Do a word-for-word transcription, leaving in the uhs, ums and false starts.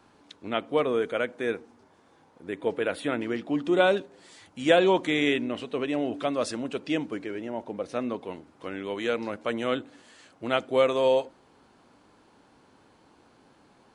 un acuerdo de carácter de cooperación a nivel cultural y algo que nosotros veníamos buscando hace mucho tiempo y que veníamos conversando con, con el gobierno español, un acuerdo